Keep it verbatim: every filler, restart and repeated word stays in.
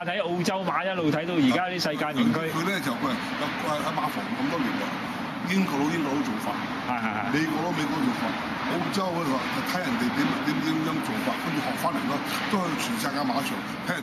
睇澳洲馬一路睇到而家啲世界名駒。佢咧就喂阿阿馬房咁多年啦，英國佬英國佬做法，係係係。美國佬美國做法，澳洲嗰度就睇人哋點點點樣做法，跟住學翻嚟咯，都去全世界馬場睇人。